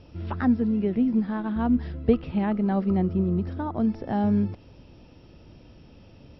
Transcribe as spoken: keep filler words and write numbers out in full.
wahnsinnige Riesenhaare haben. Big Hair, genau wie Nandini Mitra. Und ähm,